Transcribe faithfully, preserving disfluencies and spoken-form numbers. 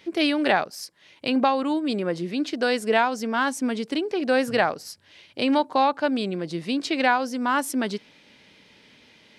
trinta e um graus. Em Bauru, mínima de vinte e dois graus e máxima de trinta e dois graus. Em Mococa, mínima de vinte graus e máxima de